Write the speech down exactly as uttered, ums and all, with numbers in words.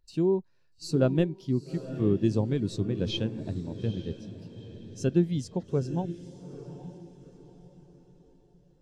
ceux-là même qui occupent euh, désormais le sommet de la chaîne alimentaire médiatique. Sa devise courtoisement